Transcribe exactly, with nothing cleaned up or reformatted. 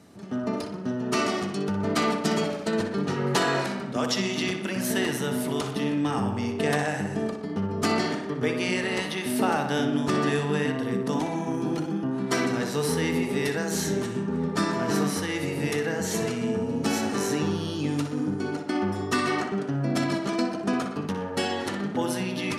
Dote de princesa, flor de mal me quer, bem querer de fada no meu edredom. Mas eu sei viver assim, mas eu sei viver assim, sozinho. Pose de